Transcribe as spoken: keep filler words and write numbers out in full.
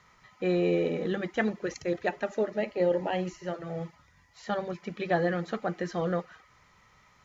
e lo mettiamo in queste piattaforme che ormai si sono, si sono moltiplicate, non so quante sono,